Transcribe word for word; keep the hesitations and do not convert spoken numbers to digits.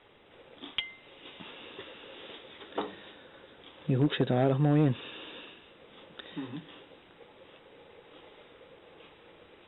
Die hoek zit er aardig mooi in. Mm-hmm.